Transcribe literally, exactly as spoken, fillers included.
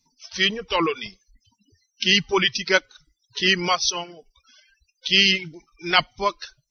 fii ñu toll nii kii politique ak kii maçon kii napp ak